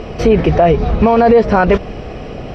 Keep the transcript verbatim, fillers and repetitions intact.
शहीद किया है। मैं उन्होंने स्थान पर